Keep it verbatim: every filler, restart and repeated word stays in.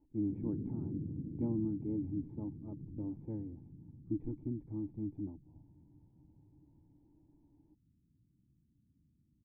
In a short time, Gelimer gave himself up to Belisarius, who took him to Constantinople.